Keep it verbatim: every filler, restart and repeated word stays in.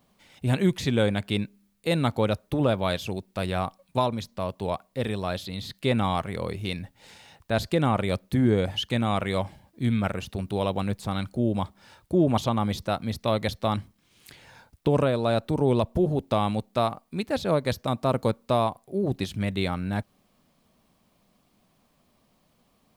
ihan yksilöinäkin ennakoida tulevaisuutta ja valmistautua erilaisiin skenaarioihin. Tämä skenaariotyö, skenaarioymmärrys tuntuu olevan nyt sellainen kuuma, kuuma sana, mistä, mistä oikeastaan toreilla ja turuilla puhutaan, mutta mitä se oikeastaan tarkoittaa uutismedian näkökulmasta?